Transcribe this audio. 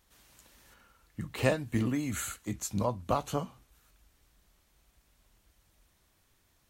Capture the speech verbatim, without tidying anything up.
You can't believe it's not butter?